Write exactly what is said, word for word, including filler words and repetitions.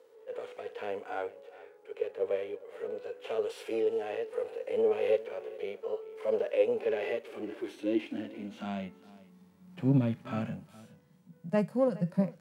That was my time out to get away from the jealous feeling I had, from the envy I had to other people, from the anger I had, from the frustration I had inside, to my parents. They call it the crack